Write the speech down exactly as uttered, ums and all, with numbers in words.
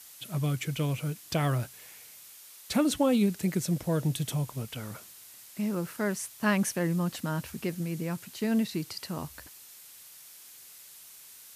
about your daughter, Dara. Tell us why you think it's important to talk about Dara. Okay, well, first, thanks very much, Matt, for giving me the opportunity to talk.